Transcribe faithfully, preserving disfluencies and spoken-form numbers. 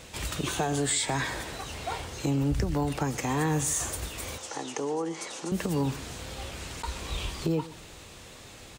e faz o chá. É muito bom para gás, para dores, muito bom. E